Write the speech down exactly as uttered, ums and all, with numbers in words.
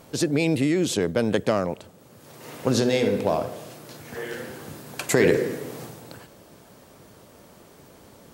What does it mean to you, sir, Benedict Arnold? What does the name imply? Traitor. Traitor.